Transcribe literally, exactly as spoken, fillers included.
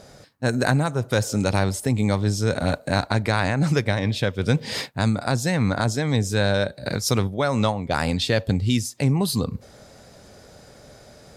Uh, another person that I was thinking of is uh, a, a guy, another guy in Shepparton, um, Azim. Azim is a, a sort of well-known guy in Shepparton. He's a Muslim.